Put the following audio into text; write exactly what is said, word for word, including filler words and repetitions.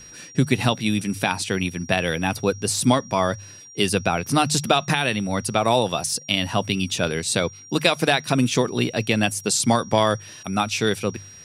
who could help you even faster and even better. And that's what the Smart Bar is about. It's not just about Pat anymore. It's about all of us and helping each other. So look out for that coming shortly. Again, that's the Smart Bar. I'm not sure if it'll be